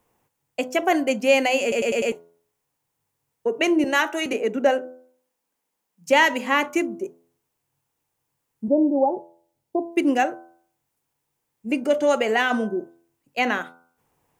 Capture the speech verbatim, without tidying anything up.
e capanɗe jeenayi e o ɓenni naatoyde e dudal jaaɓi haa tirde ngondiwal toppitngal liggotooɓe laamu ngu ena.